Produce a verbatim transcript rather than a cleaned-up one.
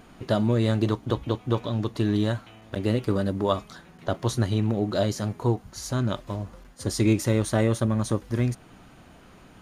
Kita mo iyang gidok-dok-dok-dok ang botilya. May gani kay wala buak. Tapos nahimo og ice ang Coke. Sana oh. Sa sigig sayo-sayo sa mga soft drinks.